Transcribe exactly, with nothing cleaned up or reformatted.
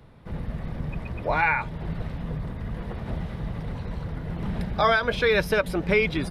Wow. All right, I'm gonna show you how to set up some pages.